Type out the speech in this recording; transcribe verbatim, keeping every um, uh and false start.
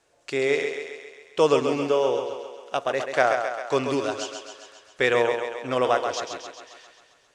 que todo el mundo aparezca con dudas, pero no lo va a conseguir.